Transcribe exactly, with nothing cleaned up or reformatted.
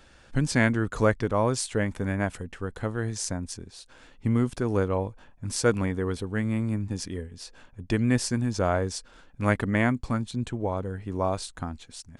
Prince Andrew collected all his strength in an effort to recover his senses. He moved a little, and suddenly there was a ringing in his ears, a dimness in his eyes, and like a man plunged into water, he lost consciousness.